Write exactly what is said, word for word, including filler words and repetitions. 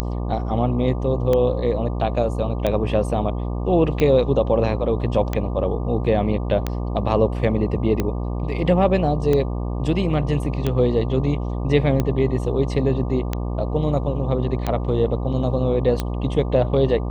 আ- আমার মেয়ে তো ধরো এ, অনেক টাকা আছে, অনেক টাকা পয়সা আছে আমার, তো ওরকে হুদা পড়ালেখা করে ওকে জব কেন করাবো, ওকে আমি একটা ভালো ফ্যামিলিতে বিয়ে দিব। কিন্তু এটা ভাবে না যে যদি ইমার্জেন্সি কিছু হয়ে যায়, যদি যে ফ্যামিলিতে বিয়ে দিছে ওই ছেলে যদি আহ, কোনো না কোনো ভাবে যদি খারাপ হয়ে যায় বা কোনো না কোনো ভাবে কিছু একটা হয়ে যায়,